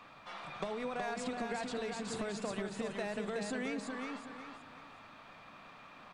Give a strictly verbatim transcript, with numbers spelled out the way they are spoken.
But we want to ask you congratulations first on your fifth anniversary.